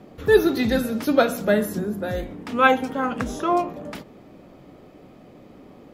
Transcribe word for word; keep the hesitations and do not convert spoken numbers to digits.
This what you just did, too much spices. Like, like you count, it's so